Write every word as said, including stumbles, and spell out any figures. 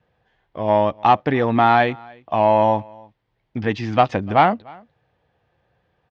apríl, máj dvetisícdvadsaťdva.